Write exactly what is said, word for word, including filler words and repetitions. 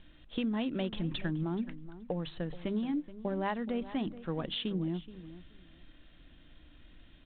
He might make him turn monk, or Socinian, or Latter-day Saint, for what she knew.